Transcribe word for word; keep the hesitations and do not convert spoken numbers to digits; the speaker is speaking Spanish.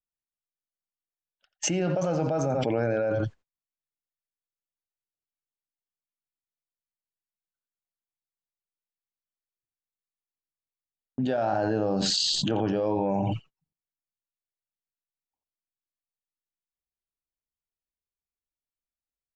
Sí, eso pasa, eso pasa, por lo general. Ya, de los yogo yogo.